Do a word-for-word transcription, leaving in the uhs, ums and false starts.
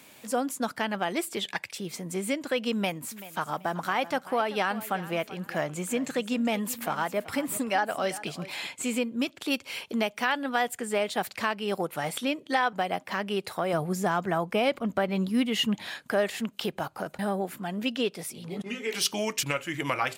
sonst noch karnevalistisch aktiv sind. Sie sind Regimentspfarrer beim Reiterchor Jan von Werth in Köln. Sie sind Regimentspfarrer der Prinzengarde Euskirchen. Sie sind Mitglied in der Karnevalsgesellschaft K G Rot-Weiß-Lindlar, bei der K G Treuer Husar Blau-Gelb und bei den jüdischen Kölschen Kipperköp. Herr Hofmann, wie geht es Ihnen? Mir geht es gut, natürlich immer leicht